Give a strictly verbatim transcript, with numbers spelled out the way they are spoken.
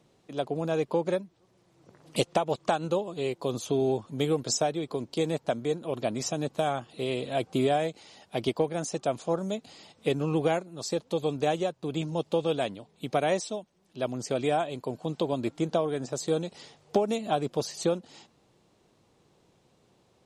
La comuna de Cochrane está apostando eh, con sus microempresarios y con quienes también organizan estas eh, actividades a que Cochrane se transforme en un lugar, ¿no es cierto?, donde haya turismo todo el año. Y para eso la municipalidad, en conjunto con distintas organizaciones, pone a disposición